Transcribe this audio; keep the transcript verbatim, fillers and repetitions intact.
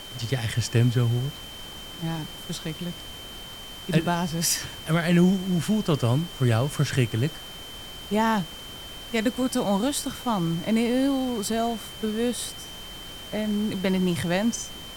Dat je je eigen stem zo hoort? Ja, verschrikkelijk. In de en, basis. En, maar, en hoe, hoe voelt dat dan voor jou? Verschrikkelijk? Ja, ja, ik word er onrustig van. En heel zelfbewust. En ik ben het niet gewend.